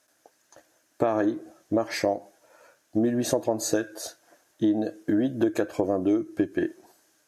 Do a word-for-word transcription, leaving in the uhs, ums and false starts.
Paris, Marchand, mille huit cent trente-sept, in. huit de quatre-vingt-deux pp.